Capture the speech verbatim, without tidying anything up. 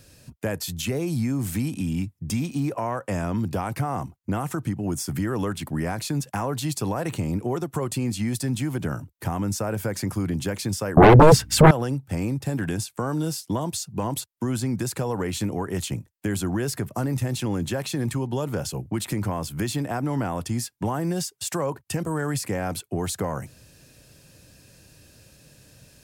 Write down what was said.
That's J U V E D E R M dot com. Not for people with severe allergic reactions, allergies to lidocaine, or the proteins used in Juvederm. Common side effects include injection site redness, swelling, pain, tenderness, firmness, lumps, bumps, bruising, discoloration, or itching. There's a risk of unintentional injection into a blood vessel, which can cause vision abnormalities, blindness, stroke, temporary scabs, or scarring.